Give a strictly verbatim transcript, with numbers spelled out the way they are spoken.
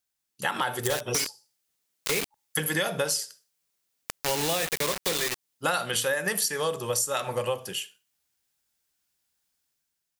يا عم على الفيديوهات بس. ايه في الفيديوهات بس. والله انت جربت ولا ايه؟ لا مش نفسي برضه، بس لا ما جربتش.